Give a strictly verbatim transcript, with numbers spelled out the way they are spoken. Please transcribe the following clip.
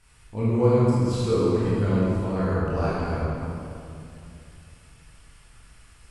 On going up to the stove, he found the fire black out.